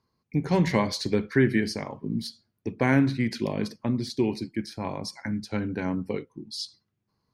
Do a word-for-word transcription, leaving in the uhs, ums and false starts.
In contrast to their previous albums, the band utilized undistorted guitars and toned-down vocals.